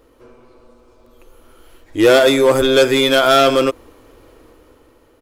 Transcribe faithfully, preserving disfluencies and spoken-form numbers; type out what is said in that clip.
يا أيها الذين آمنوا